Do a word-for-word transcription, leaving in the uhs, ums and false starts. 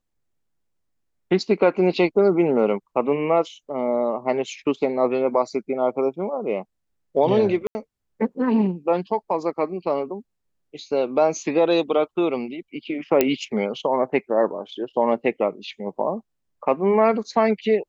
Hiç dikkatini çekti mi bilmiyorum. Kadınlar e, hani şu senin az önce bahsettiğin arkadaşın var ya. Onun Evet. gibi ben çok fazla kadın tanıdım. İşte ben sigarayı bırakıyorum deyip iki üç ay içmiyor. Sonra tekrar başlıyor. Sonra tekrar içmiyor falan. Kadınlar sanki